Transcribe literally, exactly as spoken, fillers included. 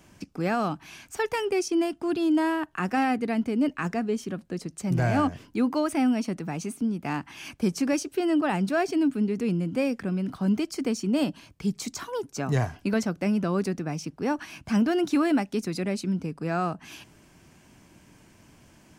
있고요. 설탕 대신에 꿀이나 아가들한테는 아가베 시럽도 좋잖아요. 네. 요거 사용하셔도 맛있습니다. 대추가 씹히는 걸 안 좋아하시는 분들도 있는데 그러면 건대추 대신에 대추청 있죠. 네. 이걸 적당히 넣어줘도 맛있고요. 당도는 기호에 맞게 조절하시면 되고요.